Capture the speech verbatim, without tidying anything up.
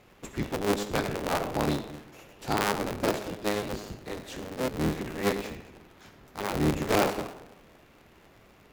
People who are spending a lot of money, time, and investing things into music creation. I need you guys to